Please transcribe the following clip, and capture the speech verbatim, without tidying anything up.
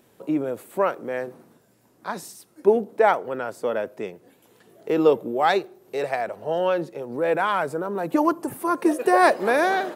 Even front, man, I spooked out when I saw that thing. It looked white, it had horns and red eyes, and I'm like, yo, what the fuck is that, man?